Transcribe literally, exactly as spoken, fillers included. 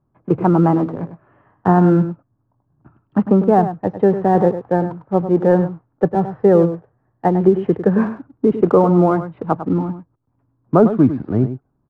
become a manager. Um, I think, yeah, as Joe said, it's um, probably the, the best field, and these should go, these should go on more, should happen more. Most recently,